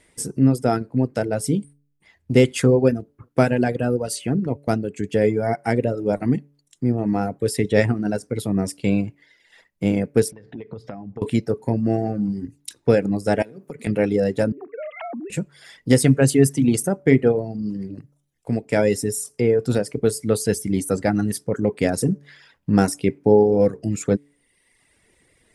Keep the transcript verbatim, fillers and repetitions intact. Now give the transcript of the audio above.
nos daban como tal así. De hecho, bueno, para la graduación o cuando yo ya iba a graduarme, mi mamá, pues ella era una de las personas que eh, pues le, le costaba un poquito como mm, podernos dar algo, porque en realidad ella, no mucho. Ella siempre ha sido estilista, pero mm, como que a veces, eh, tú sabes que pues los estilistas ganan es por lo que hacen, más que por un sueldo